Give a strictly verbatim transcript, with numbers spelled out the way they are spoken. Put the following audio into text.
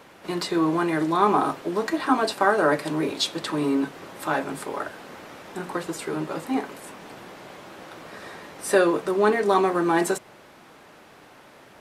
into a one-eared llama, look at how much farther I can reach between five and four. And of course it's true in both hands. So the one-eared llama reminds us